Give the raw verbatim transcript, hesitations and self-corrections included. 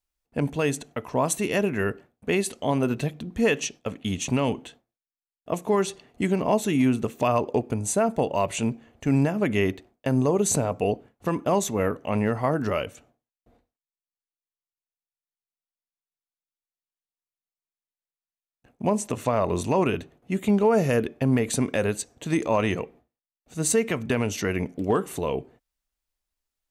and placed across the editor based on the detected pitch of each note. Of course, you can also use the File Open Sample option to navigate and load a sample from elsewhere on your hard drive. Once the file is loaded, you can go ahead and make some edits to the audio. For the sake of demonstrating workflow,